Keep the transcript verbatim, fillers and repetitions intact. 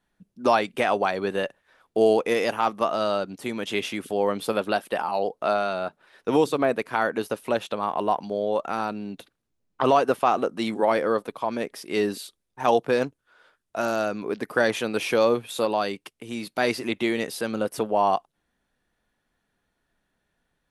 like get away with it, or it'd have um too much issue for them, so they've left it out. Uh, they've also made the characters, they've fleshed them out a lot more, and I like the fact that the writer of the comics is helping um with the creation of the show. So like he's basically doing it similar to what